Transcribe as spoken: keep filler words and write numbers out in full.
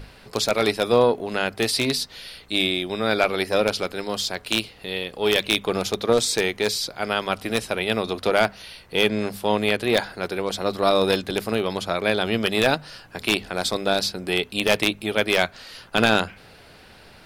pues ha realizado una tesis, y una de las realizadoras la tenemos aquí, eh, hoy aquí con nosotros, eh, que es Ana Martínez Arellano, doctora en foniatría. La tenemos al otro lado del teléfono y vamos a darle la bienvenida aquí a las ondas de Irati y Ratia. Ana.